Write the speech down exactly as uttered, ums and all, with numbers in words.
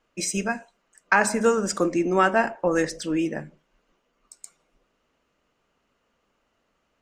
televisiva ha sido descontinuada o destruida.